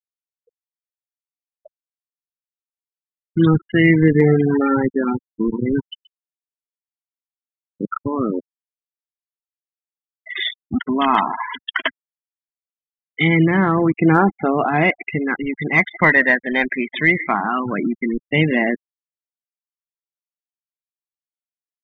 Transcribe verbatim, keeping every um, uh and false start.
I'll save it in my documents. Record. Blah. And now we can also, I can, you can export it as an M P three file, what you can save it as